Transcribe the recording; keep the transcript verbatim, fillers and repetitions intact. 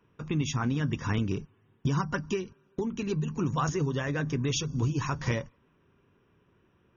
अपनी निशानियां दिखाएंगे, यहां तक कि उनके लिए बिल्कुल वाज़ेह हो जाएगा कि बेशक वही हक है